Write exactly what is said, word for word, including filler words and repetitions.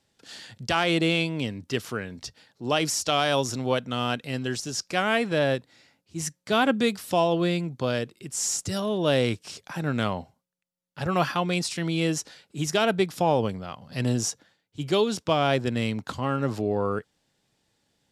dieting and different lifestyles and whatnot. And there's this guy that he's got a big following, but it's still like, I don't know. I don't know how mainstream he is. He's got a big following though. And his, he goes by the name Carnivore.